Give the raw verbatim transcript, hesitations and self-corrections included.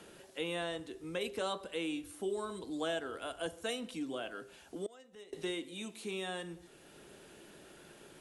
and make up a form letter, a, a thank you letter, one that, that you can